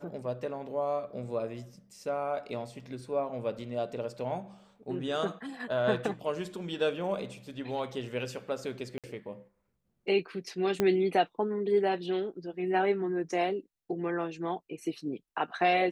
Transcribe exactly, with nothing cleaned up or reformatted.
on va à tel endroit, on va visiter ça, et ensuite le soir, on va dîner à tel restaurant, ou bien euh, tu prends juste ton billet d'avion et tu te dis, bon, ok, je verrai sur place, euh, qu'est-ce que je fais, quoi. Écoute, moi, je me limite à prendre mon billet d'avion, de réserver mon hôtel ou mon logement et c'est fini. Après,